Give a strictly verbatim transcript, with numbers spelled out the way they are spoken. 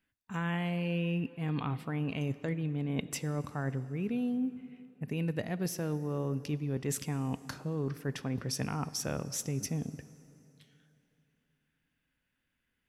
I am offering a thirty minute tarot card reading. At the end of the episode, we'll give you a discount code for twenty percent off, so stay tuned.